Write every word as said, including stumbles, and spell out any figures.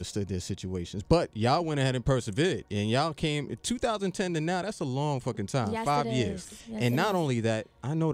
understood their situations, but y'all went ahead and persevered, and y'all came two thousand ten to now. That's a long fucking time, yes, five years. Yes, and not only that, I know